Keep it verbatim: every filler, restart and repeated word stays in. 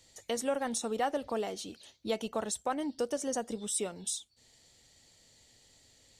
És l'òrgan sobirà del Col·legi i a qui corresponen totes les atribucions.